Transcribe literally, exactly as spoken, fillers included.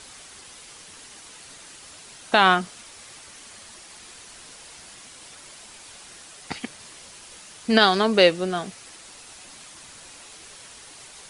Tá. Não, não bebo, não.